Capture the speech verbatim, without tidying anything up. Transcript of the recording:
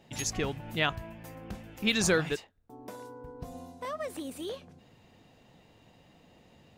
He just killed. Yeah. He deserved right. it. That was easy.